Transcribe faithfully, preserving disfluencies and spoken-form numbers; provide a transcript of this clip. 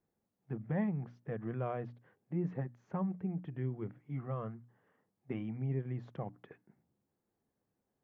The banks that realized this had something to do with Iran, they immediately stopped it.